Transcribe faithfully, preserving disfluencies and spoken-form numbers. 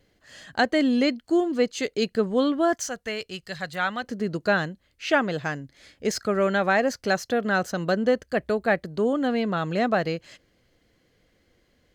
ਅਤੇ ਲਿਡਕੂਮ ਵਿੱਚ ਇੱਕ ਵੁਲਵਰਥਸ ਅਤੇ ਇੱਕ ਹਜਾਮਤ ਦੀ ਦੁਕਾਨ ਸ਼ਾਮਿਲ ਹਨ। ਇਸ ਕੋਰੋਨਾ ਵਾਇਰਸ ਕਲਸਟਰ ਨਾਲ ਸੰਬੰਧਿਤ ਘੱਟੋ ਘੱਟ ਦੋ ਨਵੇਂ ਮਾਮਲਿਆਂ ਬਾਰੇ